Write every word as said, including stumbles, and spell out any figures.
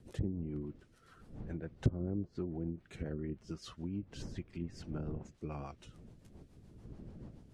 continued, and at times the wind carried the sweet, sickly smell of blood.